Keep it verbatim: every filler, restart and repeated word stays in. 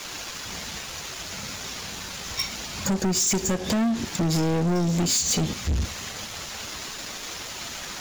Как вести кота, где его ввести?